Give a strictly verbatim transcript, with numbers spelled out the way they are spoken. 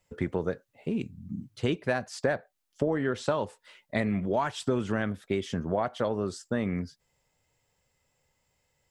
people that, hey, take that step for yourself and watch those ramifications, watch all those things.